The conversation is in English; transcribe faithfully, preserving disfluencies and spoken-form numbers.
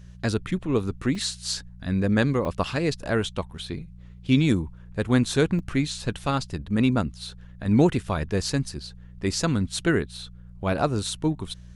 As a pupil of the priests and a member of the highest aristocracy, he knew that when certain priests had fasted many months and mortified their senses, they summoned spirits, while others spoke of